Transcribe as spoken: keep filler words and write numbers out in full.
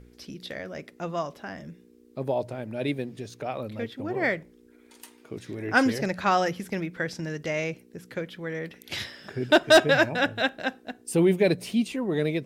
teacher, like of all time. Of all time, not even just Scotland. Coach like Woodard. Coach Woodard. I'm here. Just going to call it. He's going to be person of the day. This Coach Woodard. Could, it could happen. So we've got a teacher. We're going to get